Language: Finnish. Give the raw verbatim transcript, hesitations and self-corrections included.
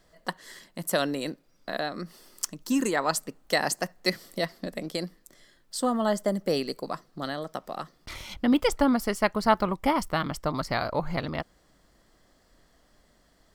että, että se on niin ähm, kirjavasti käästetty ja jotenkin suomalaisten peilikuva monella tapaa. No mites tämmöisessä, kun sä oot ollut käästäämässä tommosia ohjelmia,